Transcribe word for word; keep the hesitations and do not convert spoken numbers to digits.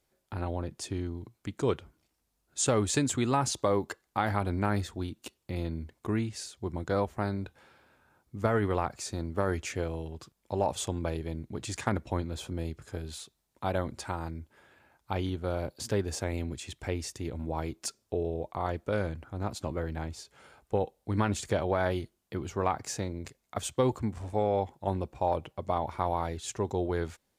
and I want it to be good. So since we last spoke, I had a nice week in Greece with my girlfriend. Very relaxing, very chilled, a lot of sunbathing, which is kind of pointless for me because I don't tan. I either stay the same, which is pasty and white, or I burn, and that's not very nice. But we managed to get away. It was relaxing. I've spoken before on the pod about how I struggle with